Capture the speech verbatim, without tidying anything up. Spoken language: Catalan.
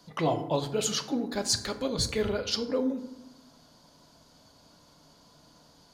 Clou els braços col·locats cap a l'esquerra sobre u.